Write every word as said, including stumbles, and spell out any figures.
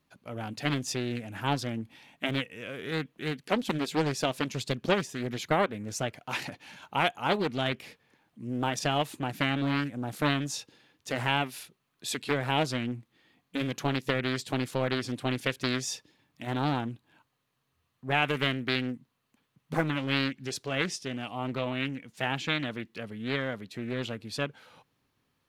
around tenancy and housing, and it it it comes from this really self-interested place that you're describing. It's like I I, I would like myself, my family, and my friends to have secure housing in the twenty thirties, twenty forties, and twenty fifties and on, rather than being permanently displaced in an ongoing fashion every every year, every two years, like you said,